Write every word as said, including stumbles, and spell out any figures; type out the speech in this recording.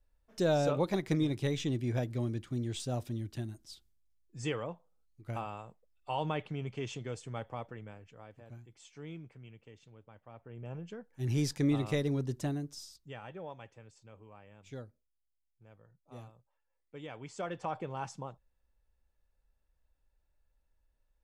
Uh, so, what kind of communication have you had going between yourself and your tenants? Zero. Okay. Uh, all my communication goes through my property manager. I've had okay. extreme communication with my property manager. And he's communicating uh, with the tenants? Yeah, I don't want my tenants to know who I am. Sure. Never. Yeah. Uh, but yeah, we started talking last month.